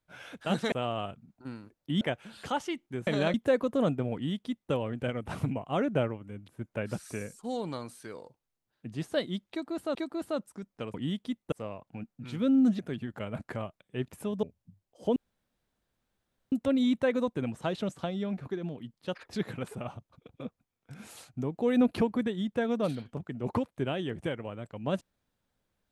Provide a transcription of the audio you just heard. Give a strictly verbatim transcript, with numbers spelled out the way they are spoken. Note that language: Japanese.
確かさ、うん。いいか、歌詞ってさ、やりたいことなんてもう言い切ったわみたいなの多分まああるだろうね、絶対。だって、そうなんすよ。実際一曲さ、曲さ、作ったら言い切ったさ、もう自うん。分の字というか、なんか、エピソード、本当に言いたいことってでも最初のさん、よんきょくでもう言っちゃってるからさ、残りの曲で言いたいことなんでも特に残ってないよみたいなのは、なんかマジ